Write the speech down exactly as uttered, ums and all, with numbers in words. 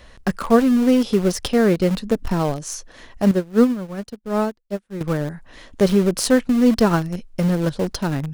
Accordingly he was carried into the palace, and the rumor went abroad everywhere that he would certainly die in a little time.